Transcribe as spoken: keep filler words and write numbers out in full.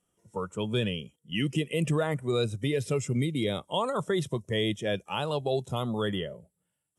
Virtual Vinny. You can interact with us via social media on our Facebook page at I Love Old Time Radio.